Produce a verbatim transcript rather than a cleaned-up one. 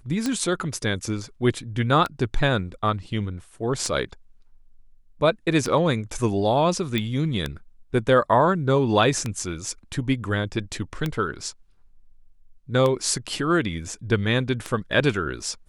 These are circumstances which do not depend on human foresight, but it is owing to the laws of the Union that there are no licenses to be granted to printers, no securities demanded from editors